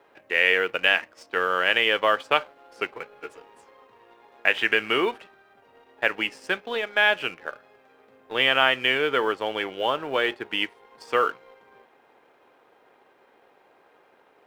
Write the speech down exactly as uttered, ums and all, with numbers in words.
a day or the next, or any of our subsequent visits. Had she been moved? Had we simply imagined her? Lee and I knew there was only one way to be certain.